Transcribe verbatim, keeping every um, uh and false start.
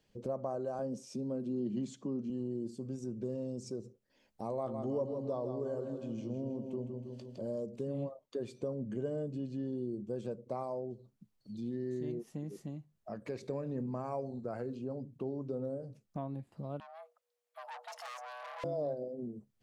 trabalhar em cima de risco de subsidências, a Lagoa Mundaú é ali de junto, é, tem uma questão grande de vegetal, Sim, de sim, sim. a questão animal da região toda, né? Fauna e flora.